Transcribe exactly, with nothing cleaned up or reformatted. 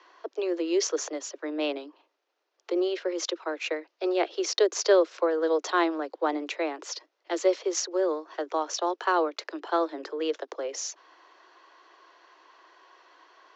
knew the uselessness of remaining, the need for his departure, and yet he stood still for a little time like one entranced, as if his will had lost all power to compel him to leave the place.